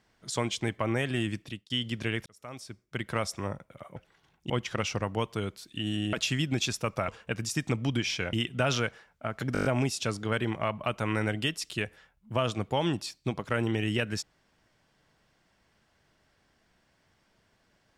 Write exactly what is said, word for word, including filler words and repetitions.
солнечные панели, ветряки, гидроэлектростанции прекрасно, очень хорошо работают, и очевидна чистота. Это действительно будущее. И даже когда мы сейчас говорим об атомной энергетике, важно помнить, ну, по крайней мере, я для себя